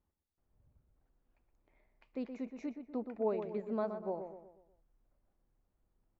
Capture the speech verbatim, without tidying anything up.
Ты чуть-чуть тупой, без мозгов.